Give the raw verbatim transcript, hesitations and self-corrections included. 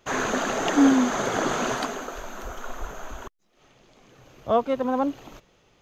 hmm. Oke teman-teman,